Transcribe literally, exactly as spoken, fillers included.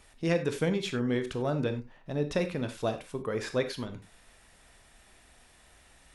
He had the furniture removed to London and had taken a flat for Grace Lexman.